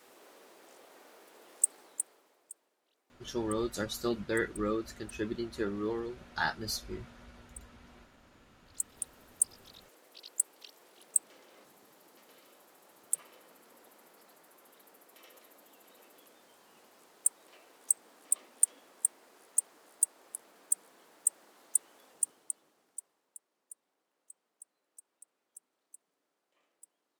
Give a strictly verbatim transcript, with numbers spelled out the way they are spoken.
Provincial roads are still dirt roads, contributing to a rural atmosphere.